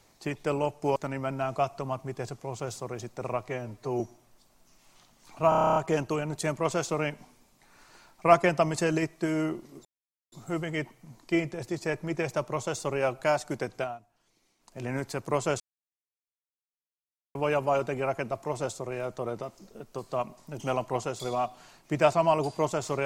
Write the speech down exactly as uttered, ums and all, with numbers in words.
Sitten loppuun niin mennään katsomaan, miten se prosessori sitten rakentuu. rakentuu. Ja nyt siihen prosessorin rakentamiseen liittyy hyvinkin kiinteästi se, että miten sitä prosessoria käskytetään. Eli nyt se prosessori, voidaan vain jotenkin rakentaa prosessoria ja todeta, että tota, nyt meillä on prosessori, vaan pitää samalla kun prosessoria